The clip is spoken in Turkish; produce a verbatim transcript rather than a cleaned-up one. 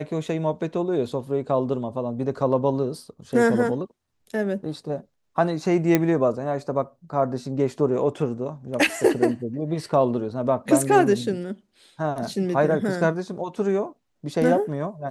belki o şey muhabbeti oluyor ya, sofrayı kaldırma falan. Bir de kalabalığız. Şey Hı hı. kalabalık. Evet. İşte hani şey diyebiliyor bazen, ya işte bak kardeşin geçti oraya oturdu. Yok işte kraliçe diyor. Biz kaldırıyoruz. Ha bak Kız ben diyorum kardeşin mi? ha, İçin mi hayır diyor? hayır, kız Ha. kardeşim oturuyor. Bir şey Hı hı. yapmıyor.